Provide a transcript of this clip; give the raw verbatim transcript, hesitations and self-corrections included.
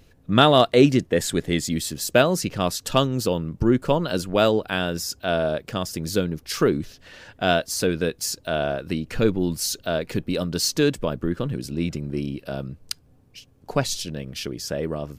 Malar aided this with his use of spells. He cast Tongues on Brucon, as well as uh, casting Zone of Truth, uh, so that uh, the kobolds uh, could be understood by Brucon, who was leading the um, questioning, shall we say, rather